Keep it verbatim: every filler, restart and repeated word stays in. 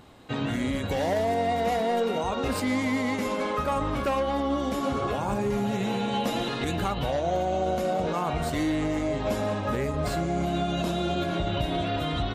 如果往事感到懷念，願給我暗示明示。